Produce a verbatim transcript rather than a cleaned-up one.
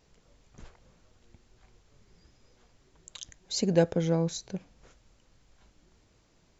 всегда пожалуйста